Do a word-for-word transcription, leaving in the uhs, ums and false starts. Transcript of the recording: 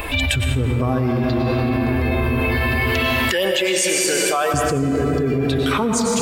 to provide. Then Jesus advised them that they were to concentrate